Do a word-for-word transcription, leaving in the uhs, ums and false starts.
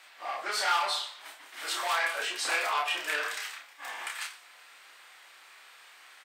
Uh, this house, this client, I should say, optioned in